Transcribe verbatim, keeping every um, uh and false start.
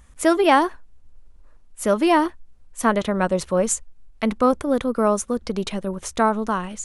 "Sylvia? Sylvia?" sounded her mother's voice, and both the little girls looked at each other with startled eyes.